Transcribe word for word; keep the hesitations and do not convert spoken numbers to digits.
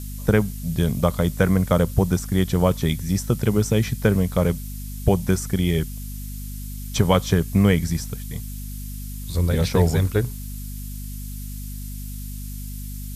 trebuie, dacă ai termeni care pot descrie ceva ce există, trebuie să ai și termeni care pot descrie ceva ce nu există, știi? Să-mi dai niște exemple?